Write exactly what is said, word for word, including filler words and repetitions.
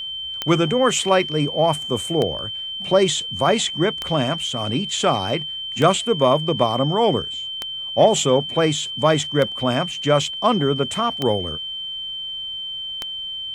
With the door slightly off the floor, place vice grip clamps on each side just above the bottom rollers. Also, place vice grip clamps just under the top roller.